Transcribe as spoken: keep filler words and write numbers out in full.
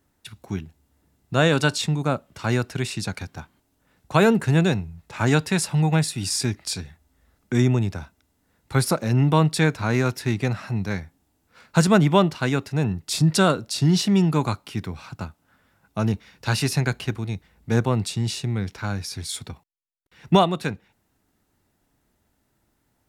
십구 일. 나의 여자친구가 다이어트를 시작했다. 과연 그녀는 다이어트에 성공할 수 있을지 의문이다. 벌써 N번째 다이어트이긴 한데 하지만 이번 다이어트는 진짜 진심인 것 같기도 하다. 아니, 다시 생각해보니 매번 진심을 다했을 수도. 뭐 아무튼